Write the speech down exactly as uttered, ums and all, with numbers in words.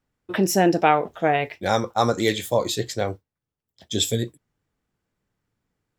concerned about, Craig? Yeah, I'm, I'm at the age of forty-six now. Just finished.